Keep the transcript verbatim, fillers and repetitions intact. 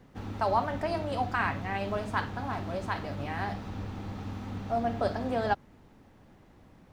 แต่ว่ามันก็ยังมีโอกาสไงบริษัทตั้งหลายบริษัทเดี๋ยวนี้เออมันเปิดตั้งเยอะแล้ว